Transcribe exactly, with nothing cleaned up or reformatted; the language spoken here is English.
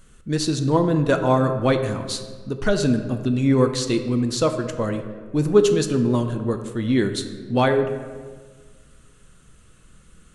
Missus Norman de R. Whitehouse, the president of the New York State Women's Suffrage Party, with which Mister Malone had worked for years, wired,